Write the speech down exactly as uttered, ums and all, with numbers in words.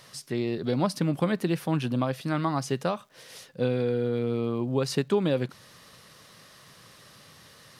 C'était, ben moi, c'était mon premier téléphone. J'ai démarré finalement assez tard, euh, ou assez tôt, mais avec...